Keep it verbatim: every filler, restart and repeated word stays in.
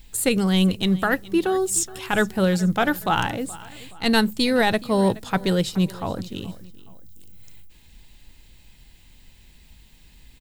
signaling in bark beetles, caterpillars, and butterflies, and on theoretical population ecology.